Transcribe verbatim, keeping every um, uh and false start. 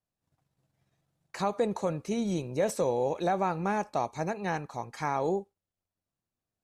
เขาเป็นคนที่หยิ่งยโสและวางมาตรต่อพนักงานของเขา